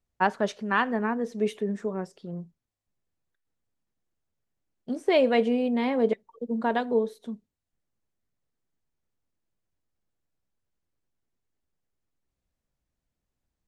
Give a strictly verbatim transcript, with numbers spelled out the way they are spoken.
Churrasco, acho que nada, nada substitui um churrasquinho. Não sei, vai de, né, vai de acordo com cada gosto.